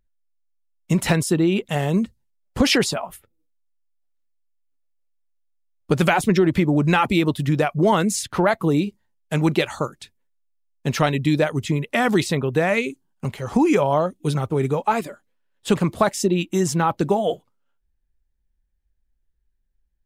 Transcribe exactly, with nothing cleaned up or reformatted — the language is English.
intensity and push yourself. But the vast majority of people would not be able to do that once correctly and would get hurt. And trying to do that routine every single day, I don't care who you are, was not the way to go either. So complexity is not the goal.